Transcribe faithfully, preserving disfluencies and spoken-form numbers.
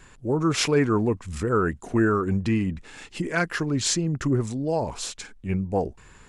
Warder Slater looked very queer indeed. He actually seemed to have lost in bulk.